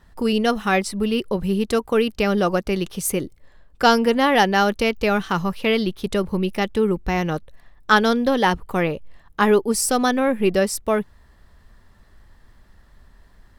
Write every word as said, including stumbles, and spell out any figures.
queen of Hertz বুলি অভিহিত কৰি তেওঁ লগতে লিখিছিল, কঙ্গনা ৰানাৱটে তেওঁৰ সাহসেৰে লিখিত ভূমিকাটো ৰূপায়ণত আনন্দ লাভ কৰে আৰু উচ্চমানৰ হৃদয়স্পৰ্শী